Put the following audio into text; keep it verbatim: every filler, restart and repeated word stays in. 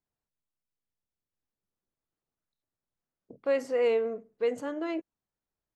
Pues eh, pensando en